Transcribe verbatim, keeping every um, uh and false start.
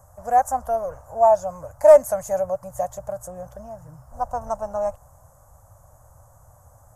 Wracam, to łażą, kręcą się robotnicy, a czy pracują, to nie wiem. Na pewno będą jakieś